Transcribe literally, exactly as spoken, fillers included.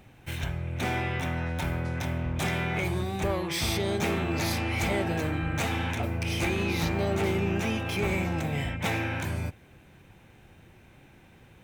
Emotions hidden, occasionally leaking.